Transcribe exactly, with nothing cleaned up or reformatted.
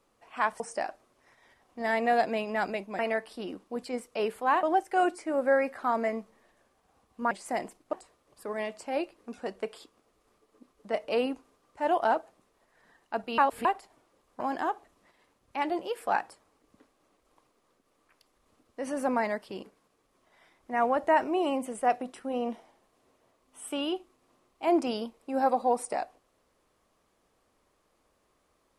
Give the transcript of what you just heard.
half step. Now I know that may not make minor key, which is A flat, but let's go to a very common minor sense. So we're going to take and put the key, the A pedal up, a B flat, one up, and an E flat. This is a minor key. Now what that means is that between C and D, you have a whole step.